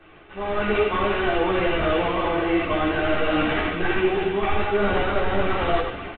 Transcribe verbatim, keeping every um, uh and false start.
خالقنا ويا رازقنا نحن الضعفاء